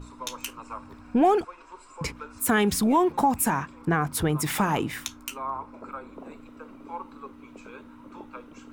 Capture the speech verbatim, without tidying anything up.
One times one quarter na twenty-five.